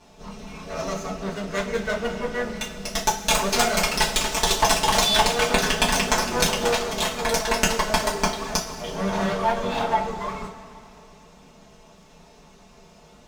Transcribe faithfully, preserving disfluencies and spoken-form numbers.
చాలా సంతోషం. గట్టిగా చప్పట్లు కొట్టండి.